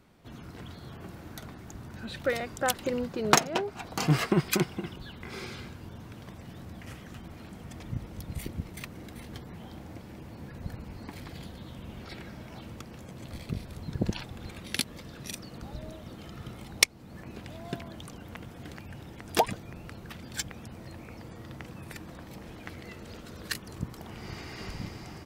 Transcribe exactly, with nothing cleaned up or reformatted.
Acho que é que está firme nele.